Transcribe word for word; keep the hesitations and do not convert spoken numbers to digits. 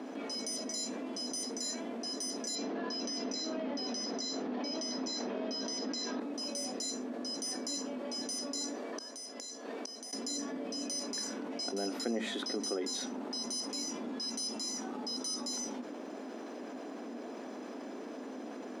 And then finish is complete.